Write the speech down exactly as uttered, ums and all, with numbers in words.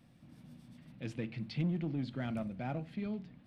As they continue to lose ground on the battlefield,